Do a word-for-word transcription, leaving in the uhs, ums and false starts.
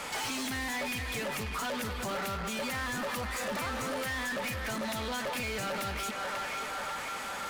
के भूखल पर बिया हो बबुआ भी कमल के रखी।